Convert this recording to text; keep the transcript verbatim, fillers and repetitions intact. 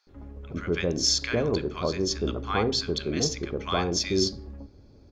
and prevents scale deposits in the pipes of domestic appliances